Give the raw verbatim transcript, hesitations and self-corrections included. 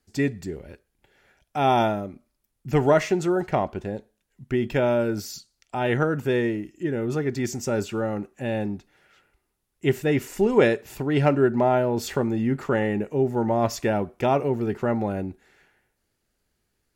did do it. Um, the Russians are incompetent because I heard they, you know, it was like a decent sized drone, and if they flew it three hundred miles from the Ukraine over Moscow, got over the Kremlin,